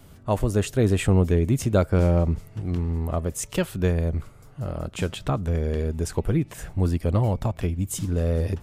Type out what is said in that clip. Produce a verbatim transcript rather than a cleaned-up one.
Au fost deci treizeci și unu de ediții. Dacă aveți chef de cercetat, de descoperit muzică nouă, toate edițiile